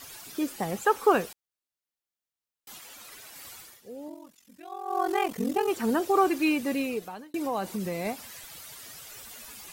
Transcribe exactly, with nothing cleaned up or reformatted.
시스타의 So Cool. 오, 주변에 굉장히 장난꾸러기들이 많으신 것 같은데